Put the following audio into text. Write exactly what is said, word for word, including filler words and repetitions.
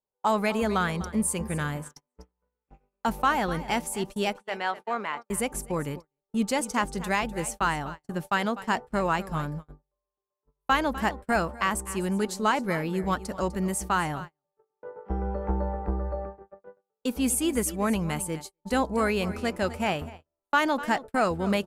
Already aligned and synchronized. A file in F C P X M L format is exported. You just have to drag this file to the Final Cut Pro icon. Final Cut Pro asks you in which library you want to open this file. If you see this warning message, don't worry and click OK. Final Cut Pro will make